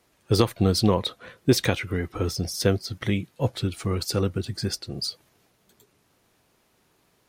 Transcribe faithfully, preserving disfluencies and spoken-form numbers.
As often as not, this category of persons sensibly opted for a celibate existence.